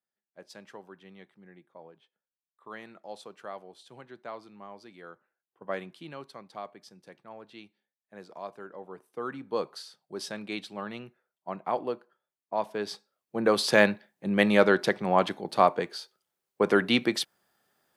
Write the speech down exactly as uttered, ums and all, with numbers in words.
at Central Virginia Community College. Corinne also travels two hundred thousand miles a year, providing keynotes on topics in technology, and has authored over thirty books with Cengage Learning on Outlook, Office, Windows ten, and many other technological topics. With her deep experience